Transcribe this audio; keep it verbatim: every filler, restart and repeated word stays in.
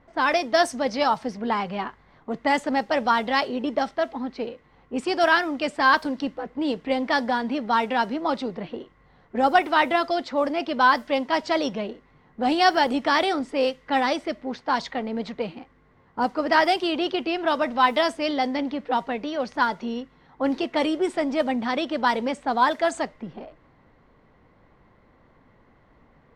साढ़े दस बजे ऑफिस बुलाया गया और तय समय पर वाड्रा ईडी दफ्तर पहुंचे। इसी दौरान उनके साथ उनकी पत्नी प्रियंका गांधी वाड्रा भी मौजूद रही। रॉबर्ट वाड्रा को छोड़ने के बाद प्रियंका चली गई। वहीं अब अधिकारी उनसे कड़ाई से पूछताछ करने में जुटे हैं। आपको बता दें कि ईडी की टीम रॉबर्ट वाड्रा से लंदन की प्रॉपर्टी और साथ ही उनके करीबी संजय भंडारी के बारे में सवाल कर सकती है।